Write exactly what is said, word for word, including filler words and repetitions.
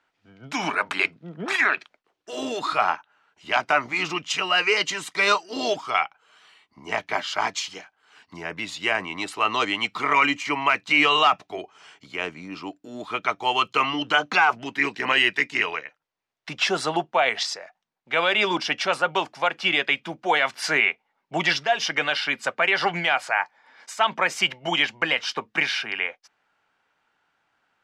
Дура, блядь, блядь! Ухо! Я там вижу человеческое ухо! Не кошачье, не обезьянье, не слоновье, не кроличью, мать ее, лапку! Я вижу ухо какого-то мудака в бутылке моей текилы! Ты чё залупаешься? Говори лучше, чё забыл в квартире этой тупой овцы? Будешь дальше гоношиться, порежу в мясо! Сам просить будешь, блядь, чтоб пришили!